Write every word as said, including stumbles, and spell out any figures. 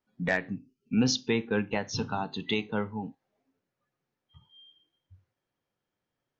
that Miss Baker gets a car to take her home.